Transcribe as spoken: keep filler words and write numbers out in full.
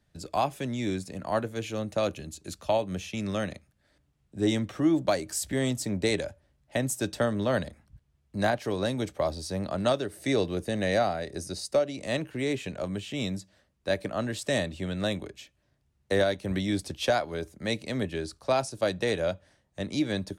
is often used in artificial intelligence is called machine learning. They improve by experiencing data, hence the term learning. Natural language processing, another field within A I, is the study and creation of machines that can understand human language. A I can be used to chat with, make images, classify data, and even to